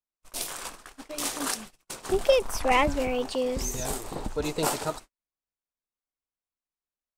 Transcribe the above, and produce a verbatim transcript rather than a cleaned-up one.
What are you thinking? I think it's raspberry juice. Yeah. What do you think the cup's